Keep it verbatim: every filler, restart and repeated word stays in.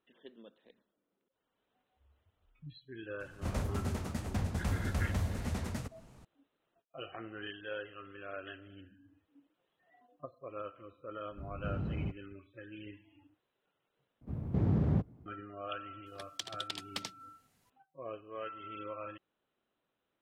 की खिदमत है। बिस्मिल्लाहिर्रहमानिर्रहीम। अल्हम्दुलिल्लाहि रब्बिल आलमीन। अस्सलातु वस्सलामु अला सय्यिदिल मुरसलीन व आलिहि व अस्हाबिहि व अज़वाजिहि व